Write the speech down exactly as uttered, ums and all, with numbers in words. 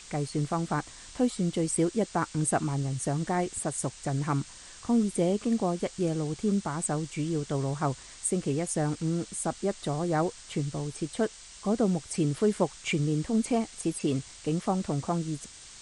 計算方法推算最少一百五十萬人上街，實屬震撼。抗議者經過一夜露天把守主要道路後，星期一上午十一左右全部撤出，嗰度目前恢復全面通車。此前警方同抗議